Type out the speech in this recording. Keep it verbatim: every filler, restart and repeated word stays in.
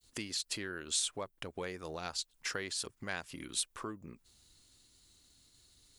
These tears swept away the last trace of Matthew's prudence.